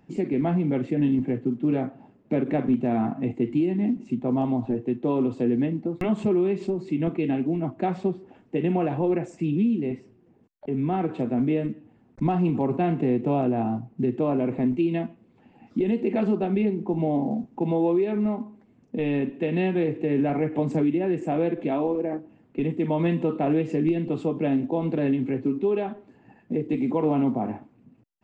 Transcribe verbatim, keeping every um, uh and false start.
dice que más inversión en infraestructura per cápita este, tiene, si tomamos este, todos los elementos. No solo eso, sino que en algunos casos tenemos las obras civiles en marcha también, más importantes de toda la, de toda la Argentina. Y en este caso también como, como gobierno, eh, tener este, la responsabilidad de saber que ahora, que en este momento tal vez el viento sopla en contra de la infraestructura, este, que Córdoba no para.